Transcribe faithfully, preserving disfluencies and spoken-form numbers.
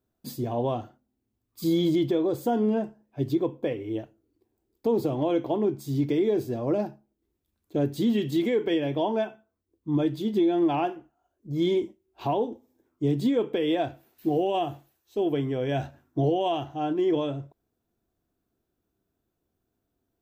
時候啊，字字着個身咧係指個鼻啊。通常我哋講到自己嘅時候咧，就係指住自己嘅鼻嚟講嘅，唔係指住個眼、耳、口，而係指個鼻啊。我啊，蘇榮瑞啊，我啊啊呢個